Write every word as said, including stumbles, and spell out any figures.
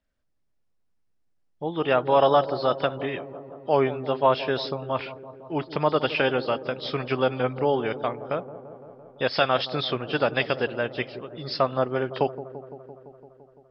Olur ya, bu aralarda zaten bir oyunda başlayasım var. Ultima'da da şöyle zaten sunucuların ömrü oluyor kanka. Ya sen açtın sunucu da ne kadar ilerleyecek? İnsanlar böyle bir top